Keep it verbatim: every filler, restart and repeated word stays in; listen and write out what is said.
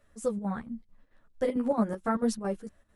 of wine, but in one the farmer's wife was